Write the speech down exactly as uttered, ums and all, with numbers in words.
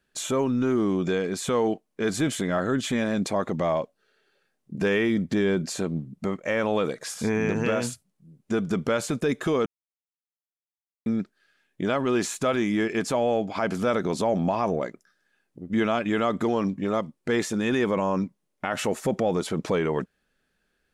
so new that so it's interesting. I heard Shanahan talk about they did some analytics, mm-hmm. the best, the the best that they could. You're not really studying; it's all hypothetical. It's all modeling. You're not you're not going. You're not basing any of it on actual football that's been played over.